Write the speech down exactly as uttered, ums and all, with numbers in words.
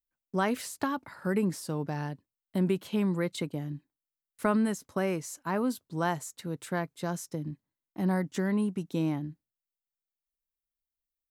Life stopped hurting so bad and became rich again. From this place, I was blessed to attract Justin, and our journey began.